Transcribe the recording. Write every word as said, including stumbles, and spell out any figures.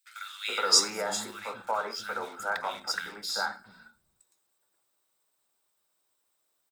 Reduir àcid fosfòric per a usar com fertilitzant.